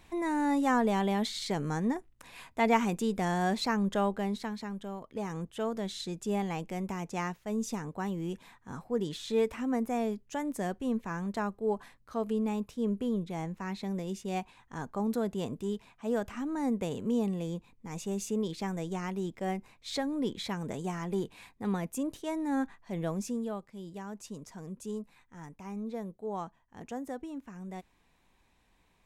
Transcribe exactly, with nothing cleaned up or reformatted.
那要聊聊什么呢？大家还记得上周跟上上周两周的时间来跟大家分享关于呃护理师他们在专责病房照顾 COVID 十九 病人发生的一些呃工作点滴，还有他们得面临哪些心理上的压力跟生理上的压力。那么今天呢，很荣幸又可以邀请曾经啊、呃、担任过呃专责病房的